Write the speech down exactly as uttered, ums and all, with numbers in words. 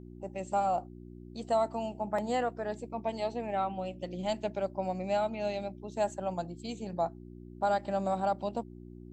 bastante pesada. Y estaba con un compañero, pero ese compañero se miraba muy inteligente, pero como a mí me daba miedo, yo me puse a hacerlo más difícil, va, para que no me bajara puntos.